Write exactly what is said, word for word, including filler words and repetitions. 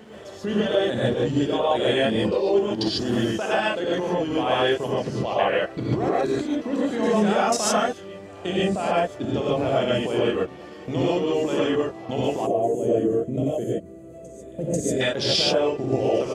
Freeman had defeated a man named Odin, which really sad that couldn't buy from a fire. The bread is crispy on the outside, inside it doesn't have any flavor. No dough flavor, no flour flavor, nothing. It's a shell roll.